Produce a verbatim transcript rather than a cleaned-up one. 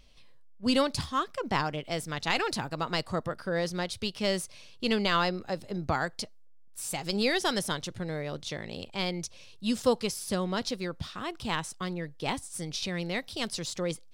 we don't talk about it as much. I don't talk about my corporate career as much because, you know, now I'm, I've embarked seven years on this entrepreneurial journey, and you focus so much of your podcast on your guests and sharing their cancer stories.